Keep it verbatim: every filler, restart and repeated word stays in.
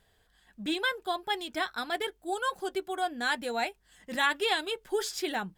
বিমান কোম্পানিটা আমাদের কোনও ক্ষতিপূরণ না দেওয়ায় রাগে আমি ফুঁসছিলাম।